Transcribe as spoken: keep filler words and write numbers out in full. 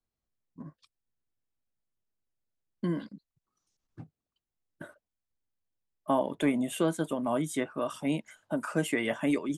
嗯。哦，对，你说的这种劳逸结合很很科学，也很有意